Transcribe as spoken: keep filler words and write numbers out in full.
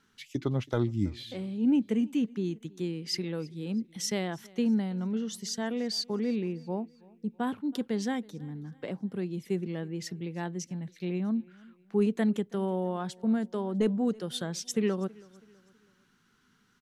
ψυχή των νοσταλγής. Ε, είναι η τρίτη ποιητική συλλογή. Σε αυτήν, νομίζω στις άλλες πολύ λίγο, υπάρχουν και πεζά κείμενα. Έχουν προηγηθεί δηλαδή συμπληγάδες γενεθλίων, που ήταν και το, ας πούμε, το ντεμπούτο σας στη λογοτεχνία.